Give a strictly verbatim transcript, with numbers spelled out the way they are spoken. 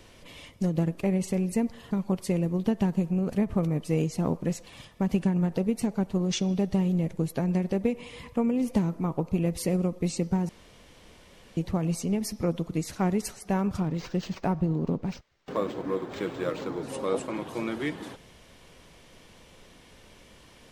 ნოდარ კერესელიძემ განხორციელებულ და დაგეგმილ რეფორმებზე ისაუბრეს. მათი განმარტებით საქართველოში უნდა დაინერგოს სტანდარტები, რომელიც დააკმაყოფილებს ევროპის ბაზას, ითვალისწინებს პროდუქტის ხარისხს და ამ ხარისხის სტაბილურობას. სხვადასხვა პროდუქტებზე არსებობს სხვადასხვა მოთხოვნები.